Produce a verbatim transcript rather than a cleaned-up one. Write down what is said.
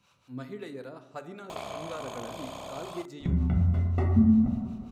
ಮಹಿಳೆಯರ ಹದಿನಾರು ಶೃಂಗಾರಗಳಲ್ಲಿ ಕಾಲ್ಗೆಜ್ಜೆಯು